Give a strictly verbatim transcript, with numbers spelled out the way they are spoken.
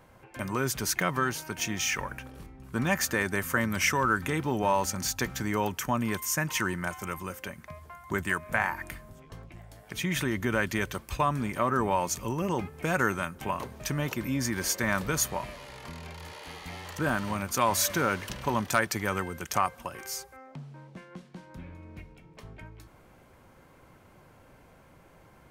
and Liz discovers that she's short. The next day, they frame the shorter gable walls and stick to the old twentieth century method of lifting, with your back. It's usually a good idea to plumb the outer walls a little better than plumb to make it easy to stand this wall. Then, when it's all stood, pull them tight together with the top plates.